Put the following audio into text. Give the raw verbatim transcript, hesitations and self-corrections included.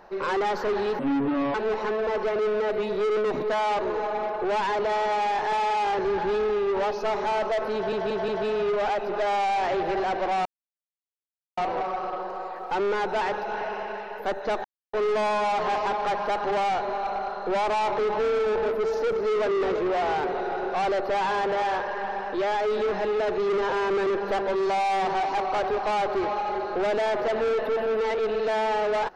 على سيدنا محمد النبي المختار وعلى آله وصحابته وأتباعه الأبرار. أما بعد، فاتقوا الله حق التقوى وراقبوه في السر والنجوى. قال تعالى: يا أيها الذين آمنوا اتقوا الله حق تقاته ولا تموتن إلا وأنتم